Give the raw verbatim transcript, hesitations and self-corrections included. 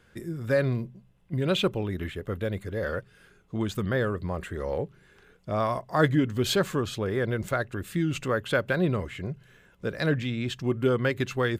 Then municipal leadership of Denis Coderre, who was the mayor of Montreal, uh, argued vociferously and in fact refused to accept any notion that Energy East would uh, make its way